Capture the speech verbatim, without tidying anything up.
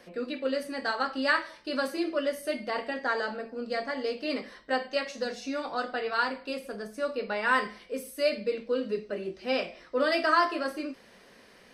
क्योंकि पुलिस ने दावा किया कि वसीम पुलिस से डरकर तालाब में कूद गया था, लेकिन प्रत्यक्षदर्शियों और परिवार के सदस्यों के बयान इससे बिल्कुल विपरीत है। उन्होंने कहा कि वसीम